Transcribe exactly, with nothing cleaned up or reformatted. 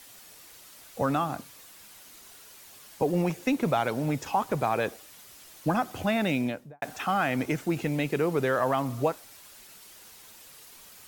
or not. But when we think about it, when we talk about it, we're not planning that time, if we can make it over there, around what